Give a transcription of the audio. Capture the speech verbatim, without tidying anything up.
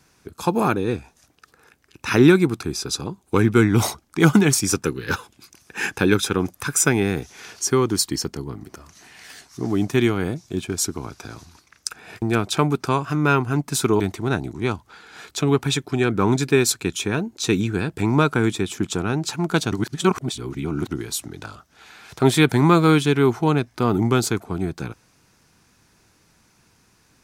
커버 아래에 달력이 붙어 있어서 월별로 떼어낼 수 있었다고 해요. 달력처럼 탁상에 세워둘 수도 있었다고 합니다. 이거 뭐 인테리어에 예조했을 것 같아요. 그냥 처음부터 한마음 한뜻으로 된 팀은 아니고요. 천구백팔십구 년 명지대에서 개최한 제이 회 백마가요제에 출전한 참가자를 우리 연루위였습니다. 당시에 백마가요제를 후원했던 음반사의 권유에 따라